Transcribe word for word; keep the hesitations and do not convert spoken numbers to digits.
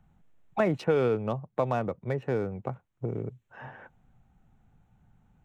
ไม่เชิงเนาะ ประมาณแบบไม่เชิงเปล่า? เออ